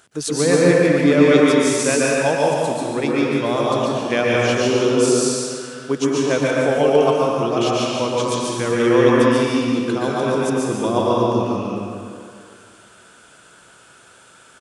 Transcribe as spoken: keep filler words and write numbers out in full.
This rare peculiarity is set off to great advantage in their shoulders, which would have fallen upon blush conscious superiority in the countenance of the marble.